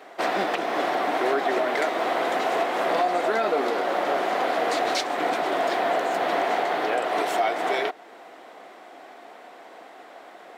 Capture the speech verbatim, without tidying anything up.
Where'd you wind up? On the ground over there. Yeah, the five K.